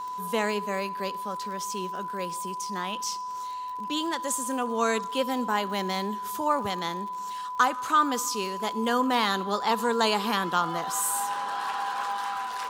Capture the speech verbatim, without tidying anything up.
very, very grateful to receive a Gracie tonight. Being that this is an award given by women for women, I promise you that no man will ever lay a hand on this.